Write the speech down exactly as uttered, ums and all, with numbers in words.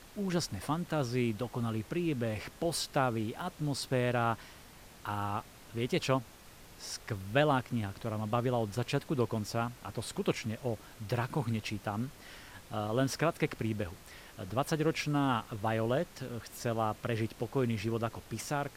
Úžasné fantázie, dokonalý príbeh, postavy, atmosféra a viete čo? Skvelá kniha, ktorá ma bavila od začiatku do konca, a to skutočne o drakoch nečítam, len skratke k príbehu. dvadsaťročná Violet chcela prežiť pokojný život ako pisárka,